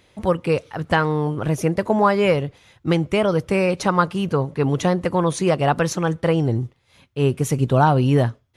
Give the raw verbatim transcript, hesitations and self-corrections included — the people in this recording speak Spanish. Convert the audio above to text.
porque tan reciente como ayer me entero de este chamaquito que mucha gente conocía, que era personal trainer, eh, que se quitó la vida.